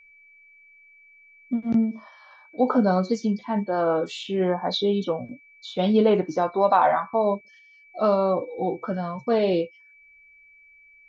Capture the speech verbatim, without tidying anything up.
嗯，我可能最近看的是还是一种悬疑类的比较多吧，然后，呃，我可能会。